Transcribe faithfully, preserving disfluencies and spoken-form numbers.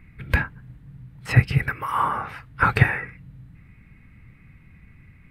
taking them off. Okay.